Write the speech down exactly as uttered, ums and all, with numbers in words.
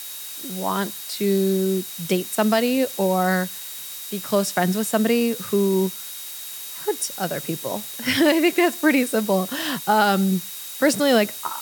want to date somebody or be close friends with somebody who hurts other people. I think that's pretty simple. Um, personally, like